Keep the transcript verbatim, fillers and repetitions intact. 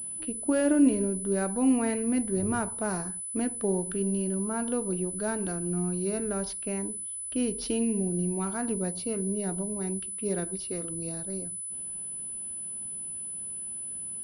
Kikwero nino dwe abongwen me dwe me apar me por pi nino ma lobo Uganda onongo iye loc keny ki i cing muni mwaka alip acel mia abongwen ki pyera abicel wiye aryo.